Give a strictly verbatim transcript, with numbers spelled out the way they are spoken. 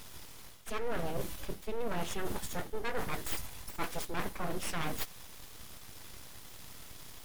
Generally, continuation of certain benefits, such as medical insurance,